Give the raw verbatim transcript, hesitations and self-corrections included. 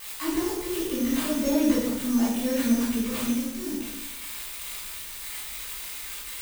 I don't think it is so very difficult to my children to do anything.